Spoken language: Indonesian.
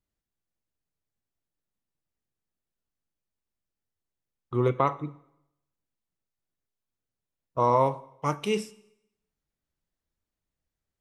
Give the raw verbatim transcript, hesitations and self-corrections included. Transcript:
Gulai pakis. Oh, pakis.